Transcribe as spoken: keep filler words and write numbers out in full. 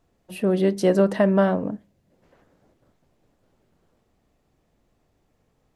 去，我觉得节奏太慢了。